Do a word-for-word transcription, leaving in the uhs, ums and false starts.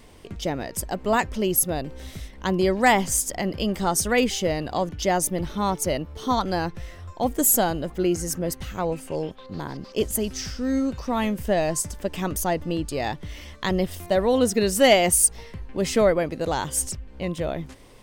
Jemmett, a black policeman, and the arrest and incarceration of Jasmine Hartin, partner of the son of Belize's most powerful man. It's a true crime first for Campside Media, and if they're all as good as this, we're sure it won't be the last. Enjoy.